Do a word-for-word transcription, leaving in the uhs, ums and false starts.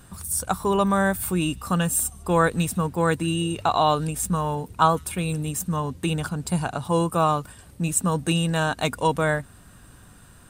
a cholamar faoi conas gor níos mó gordaí aáil níos mó altrín níos mó daoine chun tithe a thógáil níos mó daoine ag obair